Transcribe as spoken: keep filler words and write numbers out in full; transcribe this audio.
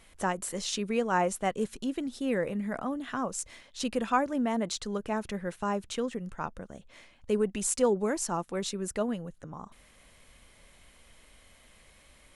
Besides this, she realized that if even here in her own house she could hardly manage to look after her five children properly, they would be still worse off where she was going with them all.